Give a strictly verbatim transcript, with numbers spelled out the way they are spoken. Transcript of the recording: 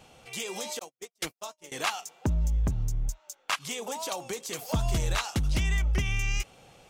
Get with your bitch and fuck it up. Get with your bitch and fuck it up.